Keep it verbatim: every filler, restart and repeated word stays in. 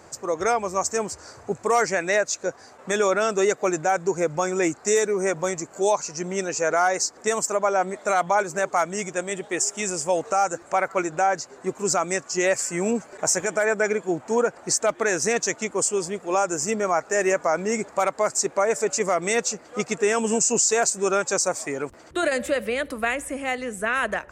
Os programas, nós temos o Progenética, melhorando aí a qualidade do rebanho leiteiro e o rebanho de corte de Minas Gerais. Temos trabalha, trabalhos na EPAMIG também de pesquisas voltadas para a qualidade e o cruzamento de F um. A Secretaria da Agricultura está presente aqui com as suas vinculadas IMEMATER e EPAMIG para participar efetivamente e que tenhamos um sucesso durante essa feira. Durante o evento vai ser realizada